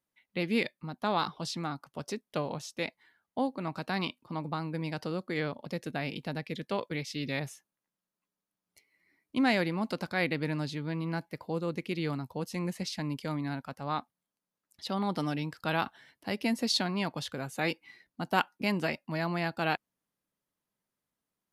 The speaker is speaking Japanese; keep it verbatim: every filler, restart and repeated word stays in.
レビューまたは星マークポチッと押して多くの方にこの番組が届くようお手伝いいただけると嬉しいです。今よりもっと高いレベルの自分になって行動できるようなコーチングセッションに興味のある方はショーノートのリンクから体験セッションにお越しください。また現在もやもやから